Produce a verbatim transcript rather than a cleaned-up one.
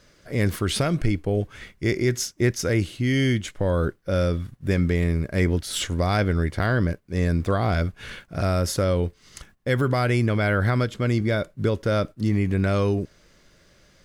And for some people, it, it's it's a huge part of them being able to survive in retirement and thrive. Uh, so everybody, no matter how much money you've got built up, you need to know